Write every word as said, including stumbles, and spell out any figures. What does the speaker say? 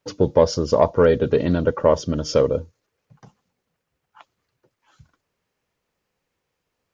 Multiple buses operated in and across Minnesota.